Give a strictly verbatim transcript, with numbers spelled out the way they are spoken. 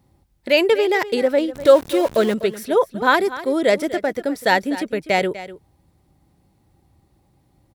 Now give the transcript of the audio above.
రెండువేల ఇరవై టోక్యో ఒలింపిక్స్లో భారత్కు రజత పతకం సాధించి పెట్టారు.